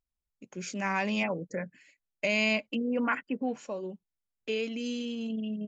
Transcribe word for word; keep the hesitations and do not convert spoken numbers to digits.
E Christina Allen é outra. É, e o Mark Ruffalo, ele